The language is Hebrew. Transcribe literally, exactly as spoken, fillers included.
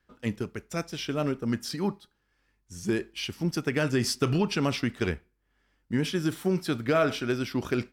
האינטרפרטציה שלנו את המציאות, זה שפונקציית הגל זה הסתברות שמשהו יקרה. אם יש לי איזה פונקציות גל של איזשהו חלק